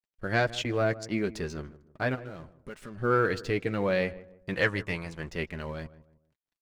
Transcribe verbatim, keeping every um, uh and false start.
Perhaps she lacks egotism. I don't know. But from her is taken away, and everything has been taken away.